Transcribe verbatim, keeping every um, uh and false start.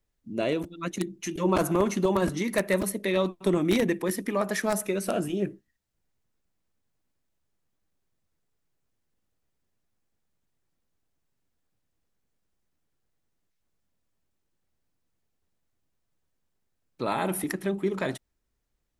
Daí eu vou lá, te, te dou umas mãos, te dou umas dicas até você pegar autonomia, depois você pilota a churrasqueira sozinho. Claro, fica tranquilo, cara.